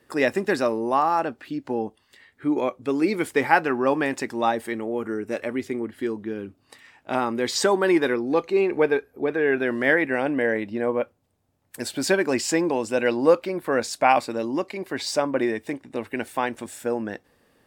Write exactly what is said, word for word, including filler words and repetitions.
I think there's a lot of people who are, believe if they had their romantic life in order that everything would feel good. Um, there's so many that are looking, whether whether they're married or unmarried, you know, but specifically singles that are looking for a spouse or they're looking for somebody they think that they're going to find fulfillment